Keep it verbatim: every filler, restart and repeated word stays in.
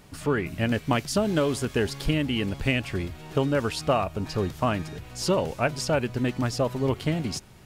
free. And if my son knows that there's candy in the pantry, he'll never stop until he finds it. So I've decided to make myself a little candy stand.